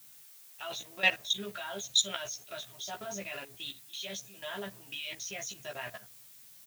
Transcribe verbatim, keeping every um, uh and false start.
Els governs locals són els responsables de garantir i gestionar la convivència ciutadana.